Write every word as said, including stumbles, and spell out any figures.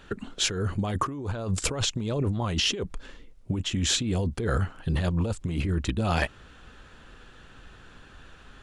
Sir, my crew have thrust me out of my ship, which you see out there, and have left me here to die.